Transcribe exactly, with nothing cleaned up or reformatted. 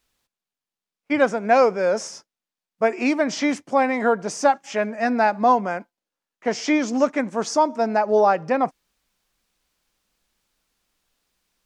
He doesn't know this, but even she's planning her deception in that moment because she's looking for something that will identify